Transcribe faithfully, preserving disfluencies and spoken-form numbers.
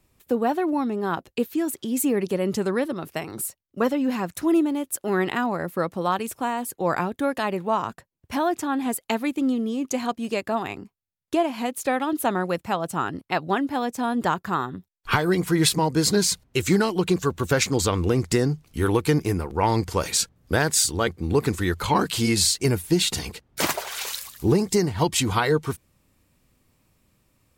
With the weather warming up, it feels easier to get into the rhythm of things. Whether you have twenty minutes or an hour for a Pilates class or outdoor guided walk, Peloton has everything you need to help you get going. Get a head start on summer with Peloton at one peloton dot com. Hiring for your small business? If you're not looking for professionals on LinkedIn, you're looking in the wrong place. That's like looking for your car keys in a fish tank. LinkedIn helps you hire prof-